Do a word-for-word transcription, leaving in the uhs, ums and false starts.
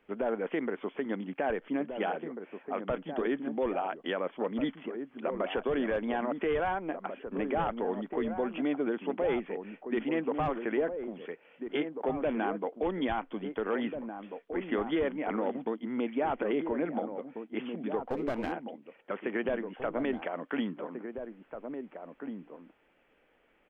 da dare da sempre sostegno militare e finanziario al partito Hezbollah e alla sua milizia. L'ambasciatore iraniano a Teheran ha negato ogni coinvolgimento del suo paese, definendo false le accuse e condannando ogni atto di terrorismo. Questi odierni hanno avuto immediata eco nel mondo e subito condannati dal segretario di Stato americano Clinton.